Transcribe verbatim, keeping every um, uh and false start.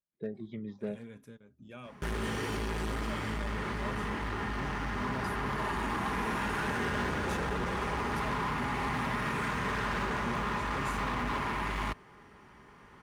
ligimizde. Evet evet. Ya